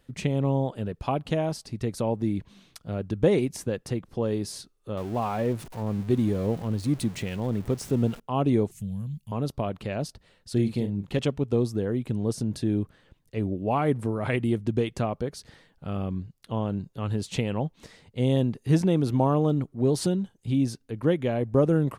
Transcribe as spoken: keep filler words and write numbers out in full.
channel and a podcast. He takes all the uh, debates that take place uh, live on video on his YouTube channel, and he puts them in audio form on his podcast, so you can catch up with those there. You can listen to a wide variety of debate topics um, on on his channel. And his name is Marlon Wilson. He's a great guy, brother in